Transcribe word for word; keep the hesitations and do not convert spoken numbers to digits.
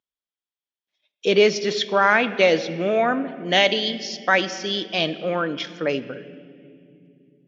It is described as warm, nutty, spicy, and orange flavored.